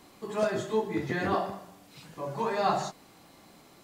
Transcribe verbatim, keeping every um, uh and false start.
I'll try to stop you, Jenna. But I've got to ask.